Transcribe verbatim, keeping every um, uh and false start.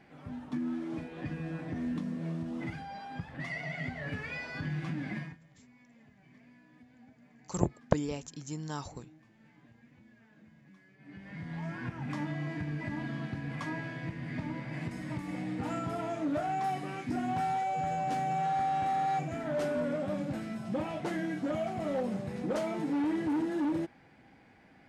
Круг, блять, иди нахуй.